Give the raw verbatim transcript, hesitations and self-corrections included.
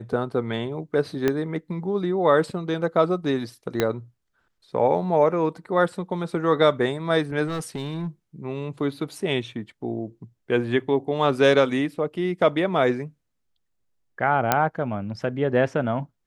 Então também o P S G ele meio que engoliu o Arsenal dentro da casa deles, tá ligado? Só uma hora ou outra que o Arsenal começou a jogar bem, mas mesmo assim não foi o suficiente. Tipo, o P S G colocou um a zero ali, só que cabia mais, hein? Caraca, mano, não sabia dessa não.